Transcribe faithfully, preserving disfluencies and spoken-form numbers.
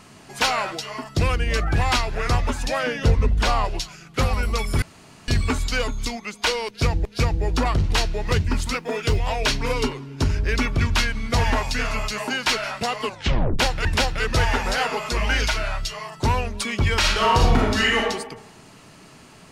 tower. Money and power, and I'ma swing on them cowards. Don't enough even step to this thug, jump, jump a rock pump or make you slip on your own blood. And if you didn't know my vision decision, pop the pump and pump and make them have a collision. On to your dog, real.